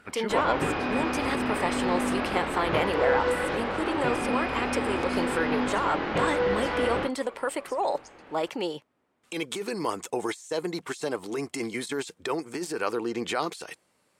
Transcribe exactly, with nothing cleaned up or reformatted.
In jobs, LinkedIn has professionals you can't find anywhere else, including those who aren't actively looking for a new job, but might be open to the perfect role, like me. In a given month, over seventy percent of LinkedIn users don't visit other leading job sites.